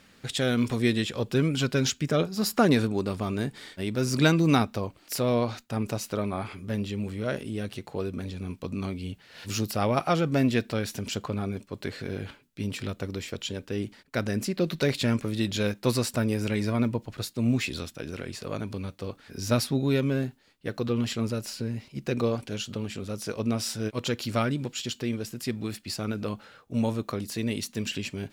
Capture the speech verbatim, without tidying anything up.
Chciałem powiedzieć o tym, że ten szpital zostanie wybudowany i bez względu na to, co tamta strona będzie mówiła i jakie kłody będzie nam pod nogi wrzucała, a że będzie to, jestem przekonany, po tych pięciu latach doświadczenia tej kadencji, to tutaj chciałem powiedzieć, że to zostanie zrealizowane, bo po prostu musi zostać zrealizowane, bo na to zasługujemy jako Dolnoślązacy i tego też Dolnoślązacy od nas oczekiwali, bo przecież te inwestycje były wpisane do umowy koalicyjnej i z tym szliśmy